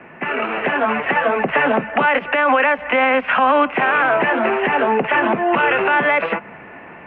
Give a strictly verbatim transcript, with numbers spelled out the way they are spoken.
Tell them, tell them, tell them what it's been with us this whole time. Tell them, tell them, tell them what if I let you